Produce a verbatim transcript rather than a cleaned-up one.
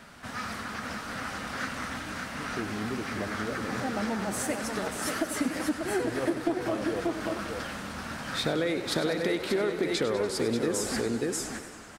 Shall I, shall I take your picture also in this? In this?